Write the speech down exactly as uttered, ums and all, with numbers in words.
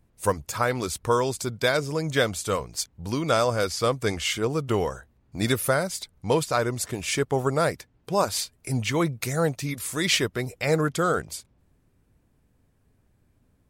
From timeless pearls to dazzling gemstones, Blue Nile has something she'll adore. Need it fast? Most items can ship overnight. Plus, enjoy guaranteed free shipping and returns.